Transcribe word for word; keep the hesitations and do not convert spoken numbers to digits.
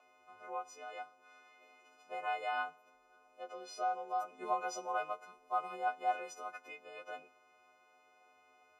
Ruotsia ja Venäjää. Ja tosissaan ollaan Juhan kanssa molemmat vanhoja järjestöaktiiveja, joten